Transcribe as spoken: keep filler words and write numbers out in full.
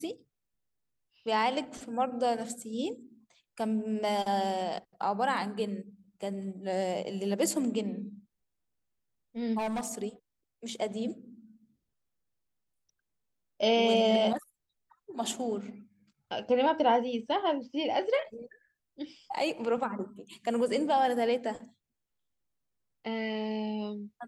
بيعالج في مرضى نفسيين. كان آه، عبارة عن جن، كان آه، اللي لابسهم جن. هو مم. مصري، مش قديم، آه والممثل مشهور. كريم عبد العزيز صح؟ الفيل الأزرق. اي برافو عليكي. كانوا جزئين بقى ولا ثلاثة؟ آه